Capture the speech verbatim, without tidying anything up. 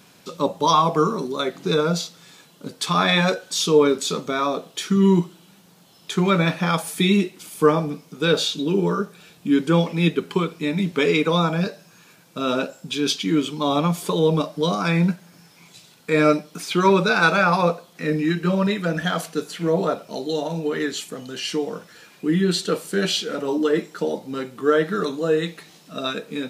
a bobber like this, tie it so it's about two, two and a half feet from this lure. You don't need to put any bait on it. Uh, just use monofilament line and throw that out, and you don't even have to throw it a long ways from the shore. We used to fish at a lake called McGregor Lake uh, in